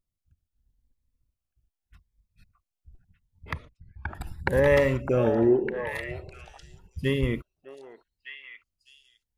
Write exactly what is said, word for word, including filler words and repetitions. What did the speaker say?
É, então, o- sim,